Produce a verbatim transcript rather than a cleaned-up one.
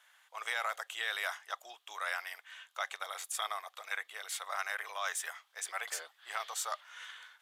on vieraita kieliä ja kulttuureja, niin kaikki tällaiset sanonnat on eri kielissä vähän erilaisia. Esimerkiksi okay. ihan tuossa